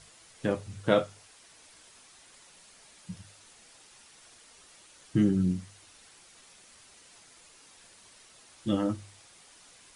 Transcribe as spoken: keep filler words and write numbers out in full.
ครับครับอืมนะฮะ